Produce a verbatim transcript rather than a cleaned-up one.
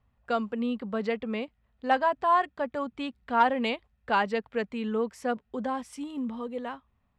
कम्पनीक बजटमे लगातार कटौतीक कारणेँ काजक प्रति लोकसभ उदासीन भऽ गेलाह।